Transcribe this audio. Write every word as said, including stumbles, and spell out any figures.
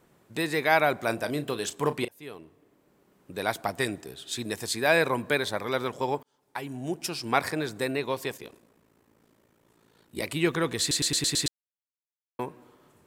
de llegar al planteamiento de expropiación de las patentes, sin necesidad de romper esas reglas del juego, hay muchos márgenes de negociación. Y aquí yo creo que sí, sí, sí, sí, sí.